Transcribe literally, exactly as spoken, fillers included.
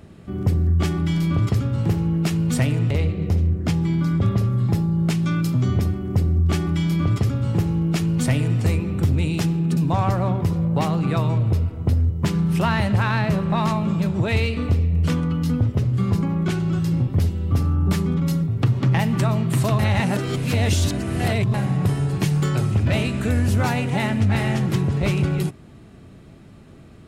Same day, saying think of me tomorrow while you're flying high upon your way. And don't forget yesterday of your maker's right hand man who paid you.